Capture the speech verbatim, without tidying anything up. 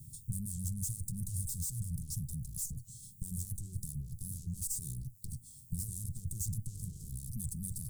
Mennään noin seitsemän kahdeksansadan prosentin kasvu viimeiseen kuuteen vuoteen ihan vasta siivottu. Niin se kertoo kyllä sitä pohjaa, että mikä, mikä